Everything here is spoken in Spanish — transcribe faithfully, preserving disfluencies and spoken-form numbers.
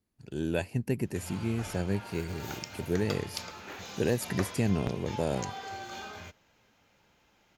La gente que te sigue sabe que, que tú eres, tú eres cristiano, ¿verdad?